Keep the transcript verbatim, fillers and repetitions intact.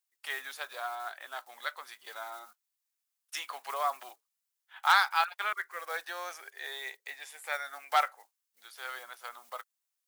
que ellos allá en la jungla consiguieran, sí, con puro bambú. Ah, ahora que lo recuerdo, ellos, eh, ellos estaban en un barco. Ellos se habían estado en un barco.